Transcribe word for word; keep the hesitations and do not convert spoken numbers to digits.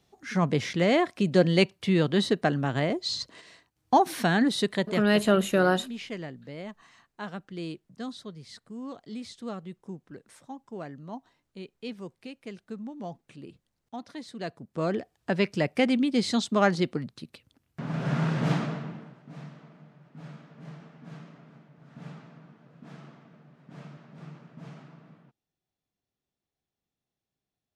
Jean Beşler, qui donne lecture de ce palmarès. Enfin, le secrétaire Michel Albert a rappelé dans son discours l'histoire du couple franco-allemand et évoqué quelques moments clés. Entrée sous la coupole avec l'Académie des sciences morales et politiques.